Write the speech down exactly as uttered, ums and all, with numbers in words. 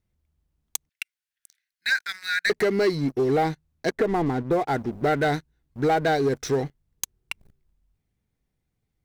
Na amade kama yi ola ekama mado adugbada blada retro